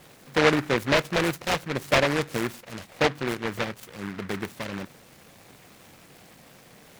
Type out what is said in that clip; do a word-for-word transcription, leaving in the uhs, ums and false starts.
authority for as much money as possible to settle your case, and hopefully it results in the biggest settlement.